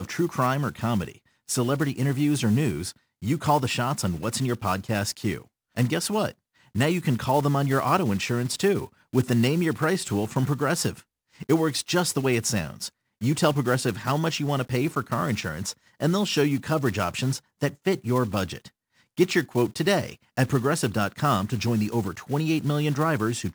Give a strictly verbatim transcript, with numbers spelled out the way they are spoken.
of true crime or comedy, celebrity interviews or news, you call the shots on what's in your podcast queue. And guess what? Now you can call them on your auto insurance too, with the Name Your Price tool from Progressive. It works just the way it sounds. You tell Progressive how much you want to pay for car insurance, and they'll show you coverage options that fit your budget. Get your quote today at Progressive dot com to join the over twenty-eight million drivers who